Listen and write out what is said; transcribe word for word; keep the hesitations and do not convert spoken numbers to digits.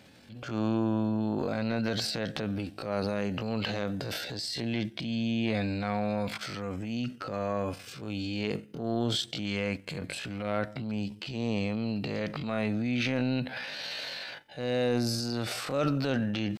do another setup because I don't have the facility. And now after a week of post encapsulate came that my vision has further